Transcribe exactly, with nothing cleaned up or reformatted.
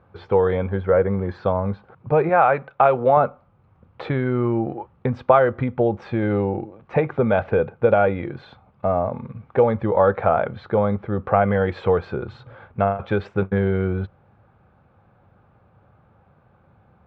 historian who's writing these songs. But yeah, I I want to inspire people to take the method that I use, um, going through archives, going through primary sources, not just the news,